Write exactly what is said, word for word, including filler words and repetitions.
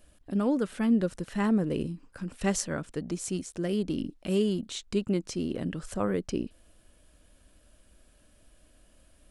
An older friend of the family, confessor of the deceased lady, age, dignity, and authority.